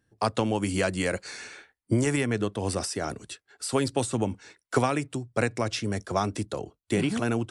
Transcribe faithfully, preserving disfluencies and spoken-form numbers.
atómových jadier, nevieme do toho zasiahnuť. Svojím spôsobom kvalitu pretlačíme kvantitou. Tie uh-huh. rýchle